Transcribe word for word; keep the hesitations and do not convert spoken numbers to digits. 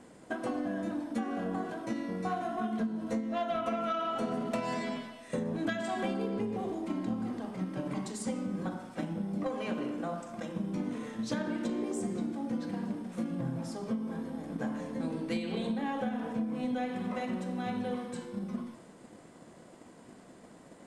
And I come back to my note.